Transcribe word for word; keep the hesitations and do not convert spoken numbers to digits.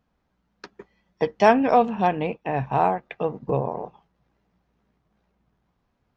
A tongue of honey, a heart of gall.